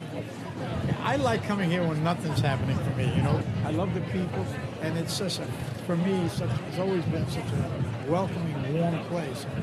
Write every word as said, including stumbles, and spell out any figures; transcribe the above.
I like coming here when nothing's happening for me, you know. I love the people, and it's just, a, for me, such, it's always been such a welcoming, warm place.